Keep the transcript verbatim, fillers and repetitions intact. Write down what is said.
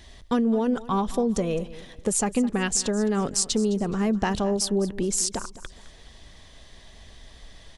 On one awful day, the second master announced to me that my battles would be stopped.